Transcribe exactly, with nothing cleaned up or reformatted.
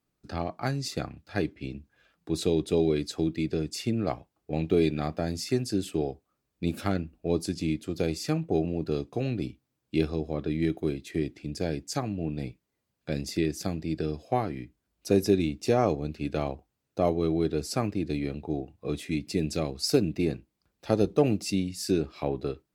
他安享太平，不受周围仇敌的侵扰。王对拿单先知说：你看，我自己住在香柏木的宫里，耶和华的约柜却停在帐幕内。感谢上帝的话语。在这里，加尔文提到大卫为了上帝的缘故而去建造圣殿，他的动机是好的，